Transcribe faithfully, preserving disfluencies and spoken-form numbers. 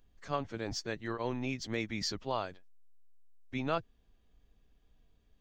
confidence that your own needs may be supplied. Be not